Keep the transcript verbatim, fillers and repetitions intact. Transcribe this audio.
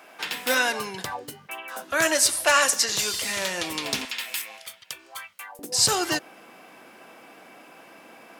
Run. Run as fast as you can. So that